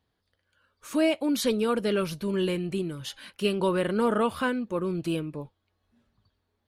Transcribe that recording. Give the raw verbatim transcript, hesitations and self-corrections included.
Fue un señor de los dunlendinos, quien gobernó Rohan por un tiempo.